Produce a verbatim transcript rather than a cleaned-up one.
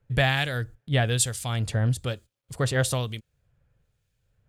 bad or, yeah, those are fine terms. But, of course, Aristotle would be